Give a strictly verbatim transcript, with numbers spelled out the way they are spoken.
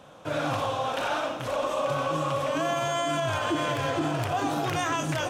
خونه حضرت